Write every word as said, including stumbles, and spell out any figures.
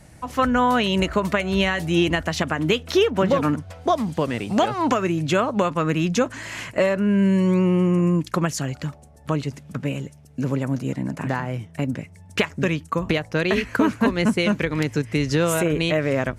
In compagnia di Natascia Bandecchi. Buongiorno. Buon, buon pomeriggio. Buon pomeriggio, buon pomeriggio. Ehm, come al solito, voglio vabbè, lo vogliamo dire, Natascia. Dai. Eh beh, piatto ricco. Piatto ricco, come sempre, come tutti i giorni. Sì, è vero.